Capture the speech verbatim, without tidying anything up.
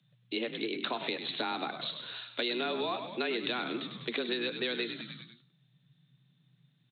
You have to get your coffee at Starbucks. But you know what? No, you don't, because there are these